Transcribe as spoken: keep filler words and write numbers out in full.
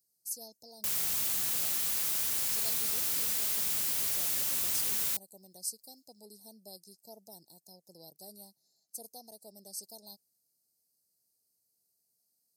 sial pelanggan. Selain itu, tim Kemenhub juga bertugas untuk merekomendasikan pemulihan bagi korban atau keluarganya, serta merekomendasikan langkah